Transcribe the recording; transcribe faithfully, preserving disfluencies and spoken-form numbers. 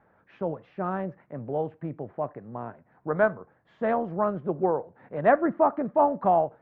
so it shines and blows people's fucking mind. Remember, sales runs the world. And every fucking phone call